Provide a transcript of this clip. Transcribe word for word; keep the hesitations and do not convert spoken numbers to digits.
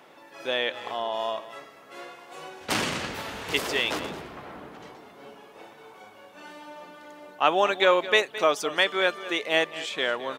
They are hitting. I want to go a bit closer, maybe at the edge here. We're